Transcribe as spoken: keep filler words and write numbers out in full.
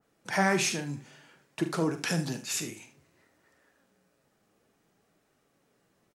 passion to codependency.